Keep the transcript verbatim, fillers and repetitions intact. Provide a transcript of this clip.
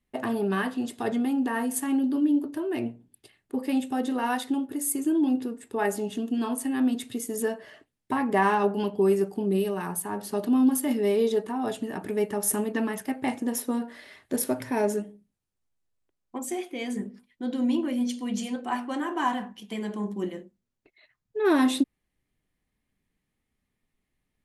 animar, que a gente pode emendar e sair no domingo também. Porque a gente pode ir lá, acho que não precisa muito, tipo, a gente não necessariamente precisa pagar alguma coisa, comer lá, sabe? Só tomar uma cerveja, tá ótimo. Aproveitar o samba, ainda mais que é perto da sua, da sua casa. Com certeza. No domingo a gente podia ir no Parque Guanabara, que tem na Pampulha. Não acho